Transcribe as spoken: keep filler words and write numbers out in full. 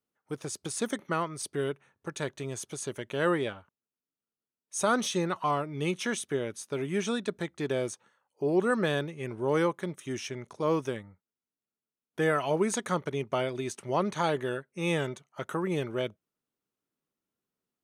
with a specific mountain spirit protecting a specific area. Sanshin are nature spirits that are usually depicted as older men in royal Confucian clothing. They are always accompanied by at least one tiger and a Korean red